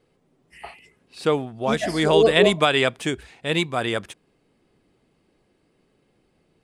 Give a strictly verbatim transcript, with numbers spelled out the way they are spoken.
So why should we hold anybody up to anybody up to